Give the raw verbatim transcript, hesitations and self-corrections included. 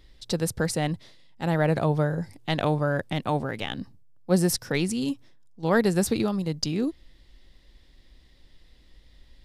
to this person and I read it over and over and over again. Was this crazy? Lord, is this what you want me to do?